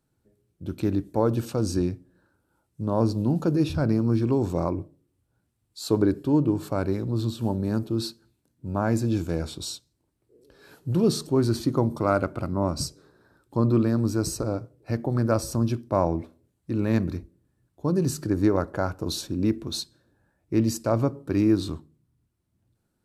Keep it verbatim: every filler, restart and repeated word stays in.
do que Ele pode fazer, nós nunca deixaremos de louvá-lo. Sobretudo, o faremos nos momentos mais adversos. Duas coisas ficam claras para nós quando lemos essa recomendação de Paulo. E lembre, quando ele escreveu a carta aos Filipos, ele estava preso.